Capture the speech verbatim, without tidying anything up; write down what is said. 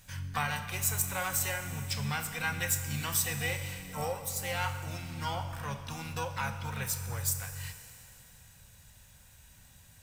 para que esas trabas sean mucho más grandes y no se dé o sea un no rotundo a tu respuesta.